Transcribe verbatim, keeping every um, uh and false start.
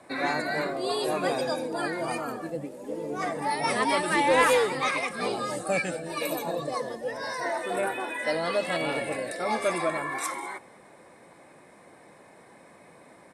Kalau anda tanya, kamu kali banyak.